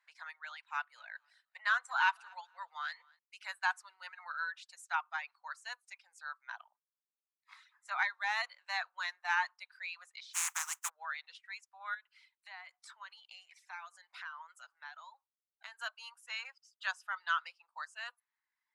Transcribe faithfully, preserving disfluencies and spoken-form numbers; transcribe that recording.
becoming really popular, but not until after World War One, because that's when women were urged to stop buying corsets to conserve metal. So I read that when that decree was issued by like the War Industries Board, that twenty-eight thousand pounds of metal ends up being saved just from not making corsets.